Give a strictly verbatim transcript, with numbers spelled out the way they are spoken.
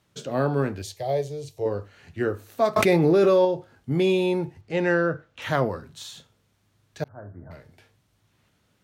armor and disguises for your fucking little, mean, inner cowards to hide behind.